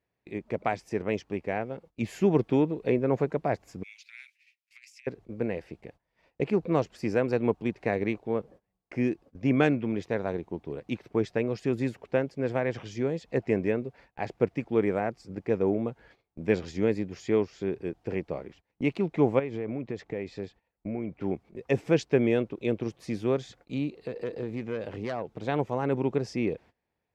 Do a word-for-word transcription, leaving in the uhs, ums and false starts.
capaz de ser bem explicada e, sobretudo, ainda não foi capaz de se demonstrar que vai ser benéfica. Aquilo que nós precisamos é de uma política agrícola que dimane do Ministério da Agricultura e que depois tenha os seus executantes nas várias regiões, atendendo às particularidades de cada uma das regiões e dos seus uh, territórios. E aquilo que eu vejo é muitas queixas, muito afastamento entre os decisores e a, a vida real, para já não falar na burocracia.